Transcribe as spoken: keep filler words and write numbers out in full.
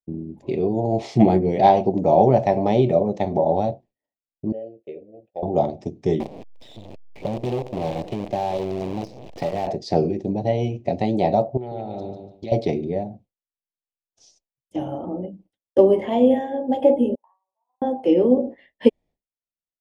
Ừm, kiểu, mọi người ai cũng đổ ra thang máy, đổ ra thang bộ hết, nó, kiểu, hỗn loạn cực kỳ. Tới cái lúc mà thiên tai nó xảy ra thực sự thì mới thấy cảm thấy nhà đất nó giá trị á. Trời ơi, tôi thấy á mấy cái thiên nó, kiểu,